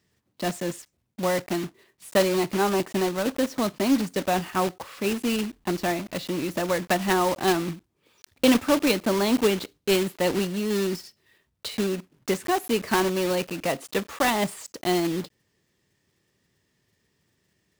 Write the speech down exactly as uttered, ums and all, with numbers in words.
justice work and studying economics, and I wrote this whole thing just about how crazy, I'm sorry, I shouldn't use that word, but how um, inappropriate the language is that we use to discuss the economy, like it gets depressed and